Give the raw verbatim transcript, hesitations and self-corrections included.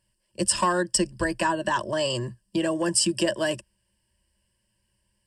it's hard to break out of that lane. You know, once you get like